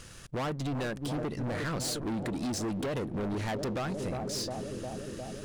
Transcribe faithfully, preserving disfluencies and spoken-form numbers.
Why did you not keep it in the house where you could easily get it when you had to buy things?